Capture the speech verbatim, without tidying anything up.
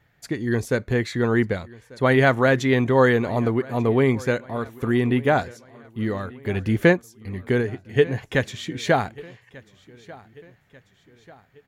You're going to set picks. You're going to rebound. That's why you have Reggie and Dorian on the on the wings that are three and D guys. You are good at defense, and you're good at hitting a catch a shoot shot.